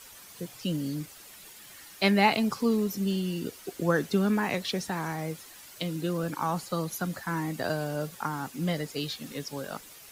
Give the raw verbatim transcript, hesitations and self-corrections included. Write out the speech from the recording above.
fifteen. And that includes me work doing my exercise and doing also some kind of uh, meditation as well.